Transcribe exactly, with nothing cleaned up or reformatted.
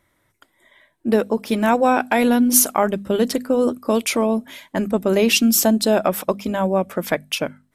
The Okinawa Islands are the political, cultural, and population center of Okinawa Prefecture.